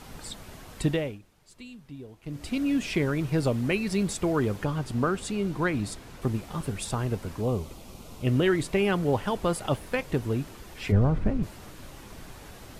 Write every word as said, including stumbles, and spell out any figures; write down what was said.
Today, Steve Deal continues sharing his amazing story of God's mercy and grace from the other side of the globe. And Larry Stamm will help us effectively share our faith.